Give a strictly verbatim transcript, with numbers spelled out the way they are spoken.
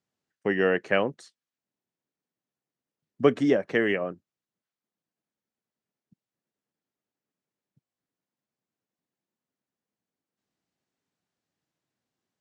for your account. But yeah, carry on.